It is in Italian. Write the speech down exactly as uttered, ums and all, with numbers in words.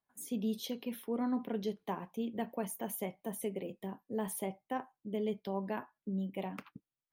Si dice che furono progettati da questa setta segreta, la setta delle Toga Nigra.